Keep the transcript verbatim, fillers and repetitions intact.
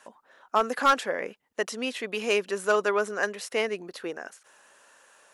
On the contrary, that Dmitri behaved as though there was an understanding between us.